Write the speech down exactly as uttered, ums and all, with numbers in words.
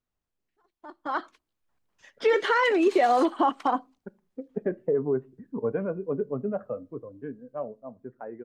这个太明显了吧？这这不行，我真的是，我真我真的很不懂，你就让我让我去猜一个